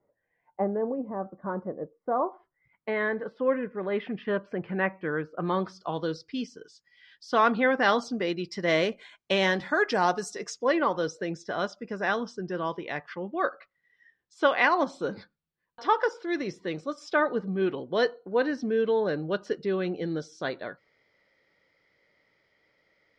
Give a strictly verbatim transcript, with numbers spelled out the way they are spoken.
And then we have the content itself and assorted relationships and connectors amongst all those pieces. So I'm here with Allison Beatty today, and her job is to explain all those things to us because Allison did all the actual work. So Allison, talk us through these things. Let's start with Moodle. What, what is Moodle and what's it doing in the CITR?